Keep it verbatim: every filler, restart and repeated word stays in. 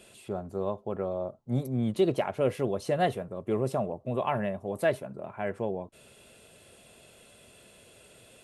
选择，或者你你这个假设是我现在选择，比如说像我工作二十年以后我再选择，还是说我